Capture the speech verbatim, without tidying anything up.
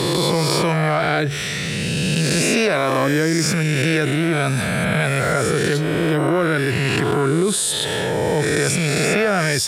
som, som jag är intresserad av. Jag är liksom en idédriven människa. Så jag, jag går väldigt mycket på lust och det som intresserar mig.